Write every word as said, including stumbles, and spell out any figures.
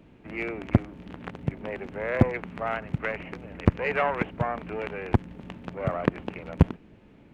You, you, you made a very fine impression, and if they don't respond to it, uh, well, I just can't understand.